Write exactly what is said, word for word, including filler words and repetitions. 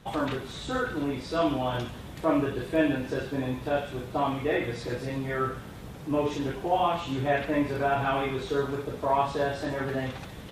firm, but certainly someone from the defendants has been in touch with Tommy Davis, because in your motion to quash, you had things about how he was served with the process and everything.